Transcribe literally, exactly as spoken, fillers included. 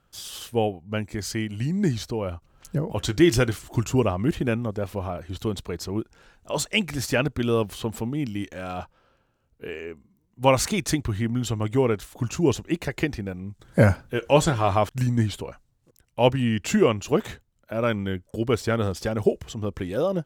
hvor man kan se lignende historier. Jo. Og til dels er det kulturer, der har mødt hinanden, og derfor har historien spredt sig ud. Der er også enkelte stjernebilleder, som formentlig er... Øh, hvor der er sket ting på himlen, som har gjort, at kulturer, som ikke har kendt hinanden, ja. øh, også har haft lignende historier. Oppe i Tyrens ryg er der en øh, gruppe af stjerner, der hedder Stjernehåb, som hedder Plejaderne,